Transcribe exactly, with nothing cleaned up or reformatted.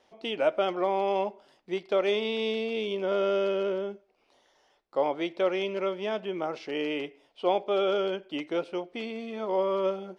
Petit lapin blanc, Victorine. Quand Victorine revient du marché, son petit cœur soupire.